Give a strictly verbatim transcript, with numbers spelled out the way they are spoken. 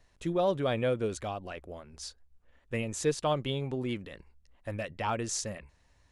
Too well do I know those godlike ones. They insist on being believed in, and that doubt is sin.